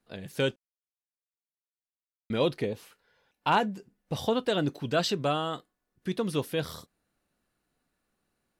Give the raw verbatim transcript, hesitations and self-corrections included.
סרט מאוד כיף, עד פחות או יותר הנקודה שבה פתאום זה הופך